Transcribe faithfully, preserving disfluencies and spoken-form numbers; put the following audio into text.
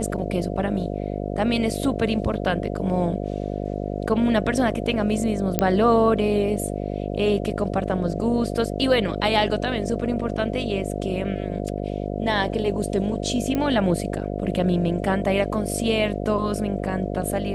Es como que eso para mí también es súper importante, como, como una persona que tenga mis mismos valores, eh, que compartamos gustos. Y bueno, hay algo también súper importante y es que mmm, nada, que le guste muchísimo la música, porque a mí me encanta ir a conciertos, me encanta salir